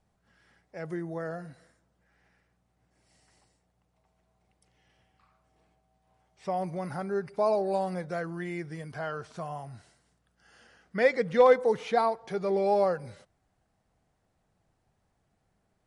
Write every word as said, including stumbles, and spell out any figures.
everywhere. Psalm one hundred, follow along as I read the entire psalm. Make a joyful shout to the Lord.